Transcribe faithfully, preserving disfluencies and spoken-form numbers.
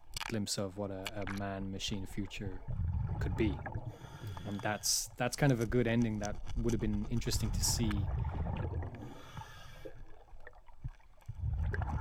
glimpse of what a, a man-machine future could be. And that's that's kind of a good ending that would have been interesting to see